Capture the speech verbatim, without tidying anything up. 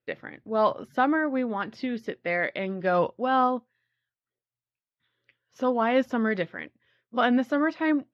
different. Well, summer, we want to sit there and go, well, so why is summer different? Well, in the summertime,